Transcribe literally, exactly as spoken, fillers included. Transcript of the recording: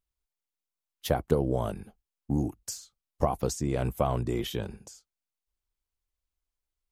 Chapter one. Roots, Prophecy and Foundations.